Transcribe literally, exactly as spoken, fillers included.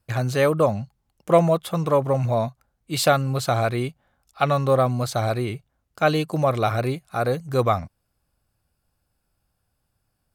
हानजायाव दं प्रमद चन्द्र ब्रह्म, ईसान मोसाहारि, आनन्दराम मोसाहारि, काली कुमार लाहारि आरो गोबां।